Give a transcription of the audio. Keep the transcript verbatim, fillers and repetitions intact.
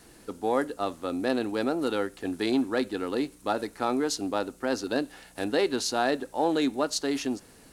The board of uh, men and women that are convened regularly by the Congress and by the President, and they decide only what stations